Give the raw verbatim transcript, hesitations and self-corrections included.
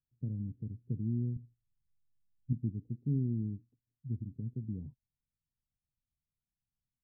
para mis seres queridos. Y pues yo creo que definitivamente el viaje.